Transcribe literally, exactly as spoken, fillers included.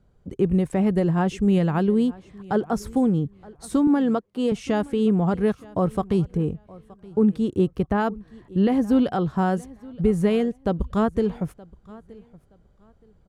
ابن فہد الہاشمی العلوی الاصفونی ثم المکی الشافعی محرخ اور فقیہ تھے۔ ان کی ایک کتاب لحظ الالحاظ بذیل طبقات الحفظ